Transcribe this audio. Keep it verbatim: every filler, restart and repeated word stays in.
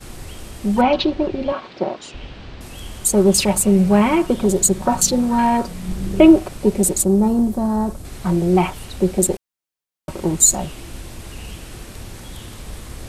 Where do you think you left it? So we're stressing where because it's a question word, think because it's a main verb, and left because it's also.